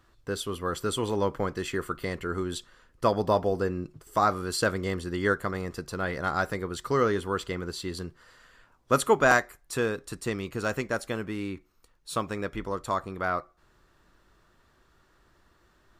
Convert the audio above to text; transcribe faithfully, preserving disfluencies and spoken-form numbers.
This was worse. This was a low point this year for Kanter, who's double-doubled in five of his seven games of the year coming into tonight, and I think it was clearly his worst game of the season. Let's go back to, to Timmy, because I think that's going to be something that people are talking about.